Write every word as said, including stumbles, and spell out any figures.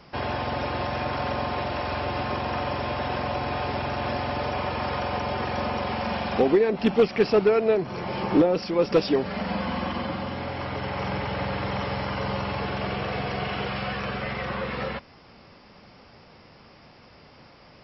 Bon, vous voyez un petit peu ce que ça donne là sur la station.